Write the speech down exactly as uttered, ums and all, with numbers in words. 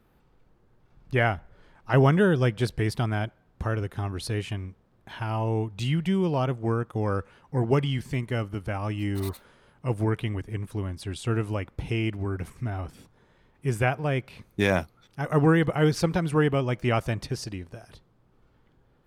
Yeah. I wonder, like, just based on that part of the conversation, how do you do a lot of work, or or what do you think of the value of working with influencers, sort of like paid word of mouth? Is that like, yeah, I, I worry about, I sometimes worry about like the authenticity of that.